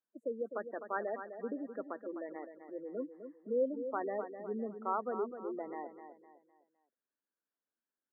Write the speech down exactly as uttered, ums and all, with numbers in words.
செய்யப்பட்ட பலர் விடுவிக்கப்பட்டுள்ளனர். எனினும் மேலும் பலர் இன்னும் காவலில் உள்ளனர்.